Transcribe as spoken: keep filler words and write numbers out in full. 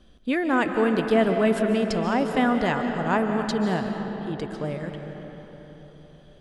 "You're not going to get away from me till I found out what I want to know," he declared.